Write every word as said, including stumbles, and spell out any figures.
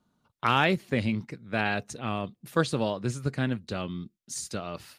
I think that, um, first of all, this is the kind of dumb stuff